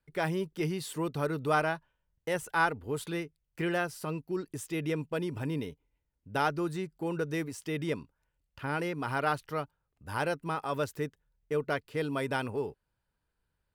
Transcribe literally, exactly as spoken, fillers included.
कहीँ केही स्रोतहरूद्वारा एसआर भोस्ले क्रीडा सङ्कुल स्टेडियम पनि भनिने दादोजी कोन्डदेव स्टेडियम ठाणे, महाराष्ट्र, भारतमा अवस्थित एउटा खेल मैदान हो।